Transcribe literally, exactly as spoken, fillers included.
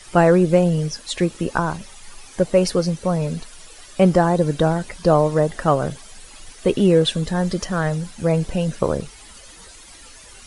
Fiery veins streaked the eye. The face was inflamed, and dyed of a dark, dull red color. The ears from time to time rang painfully.